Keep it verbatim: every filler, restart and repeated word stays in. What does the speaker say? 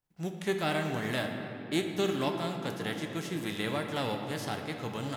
मुख्य कारण म्हणल्यार, एक तर लोकांक कचऱ्याची कशी विल्हेवाट लावप हें सारकें खबर ना.